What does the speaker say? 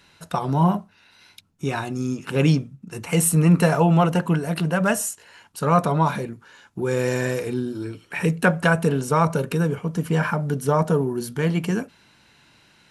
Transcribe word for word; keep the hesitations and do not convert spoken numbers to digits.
طعمها يعني غريب، تحس ان انت اول مره تاكل الاكل ده، بس بصراحه طعمها حلو. والحته بتاعت الزعتر كده، بيحط فيها حبه زعتر وروزبالي كده.